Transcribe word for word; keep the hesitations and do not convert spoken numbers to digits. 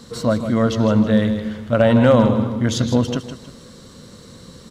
like yours one day, but I know you're supposed to